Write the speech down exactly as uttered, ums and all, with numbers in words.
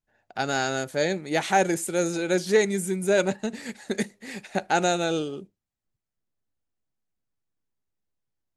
انا انا فاهم يا حارس، رج- رجعني الزنزانة. انا انا ال...